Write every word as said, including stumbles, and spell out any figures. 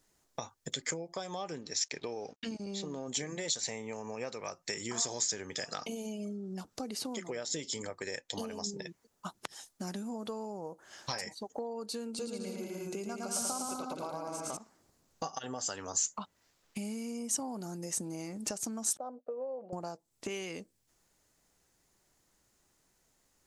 あ、えっと、教会もあるんですけど、えー、その巡礼者専用の宿があって、ユースホステルみたいな。えー、やっぱりそう結構安い金額で泊まれますね。えー、あ、なるほど。はい。そこを順々にで、なんかスタンプとかもあるんですか？あ、ありますあります。あ、えー、そうなんですね。じゃあそのスタンプをもらって、